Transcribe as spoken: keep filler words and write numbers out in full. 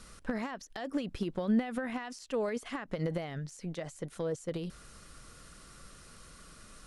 Perhaps ugly people never have stories happen to them, suggested Felicity.